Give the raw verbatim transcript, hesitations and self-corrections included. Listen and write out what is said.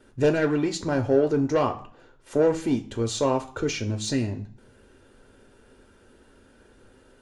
Then I released my hold and dropped four feet to a soft cushion of sand.